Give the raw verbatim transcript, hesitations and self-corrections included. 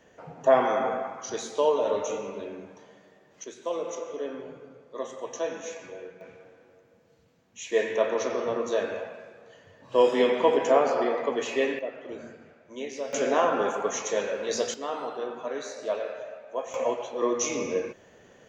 Tam przy stole rodzinnym, przy stole, przy którym rozpoczęliśmy święta Bożego Narodzenia. To wyjątkowy czas, wyjątkowe święta, których nie zaczynamy w Kościele, nie zaczynamy od Eucharystii, ale właśnie od rodziny.